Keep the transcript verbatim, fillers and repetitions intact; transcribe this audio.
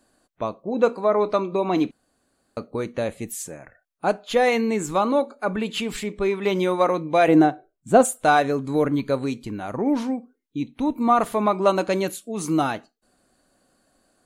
покуда к воротам дома не какой-то офицер. Отчаянный звонок, обличивший появление у ворот барина, заставил дворника выйти наружу, и тут Марфа могла наконец узнать,